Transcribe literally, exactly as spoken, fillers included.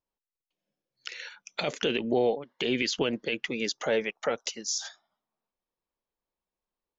After the war, Davis went back to his private practice.